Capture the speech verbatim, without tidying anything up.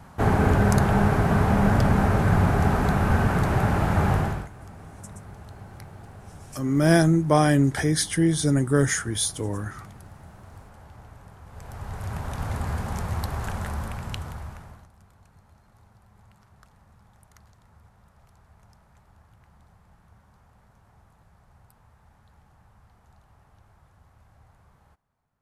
A man buying pastries in a grocery store.